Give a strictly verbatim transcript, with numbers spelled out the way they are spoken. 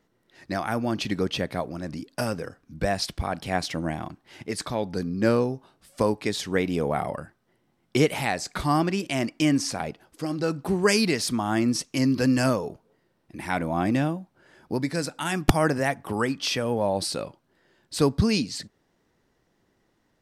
Now, I want you to go check out one of the other best podcasts around. It's called the No Focus Radio Hour. It has comedy and insight from the greatest minds in the know. And how do I know? Well, because I'm part of that great show also. So please,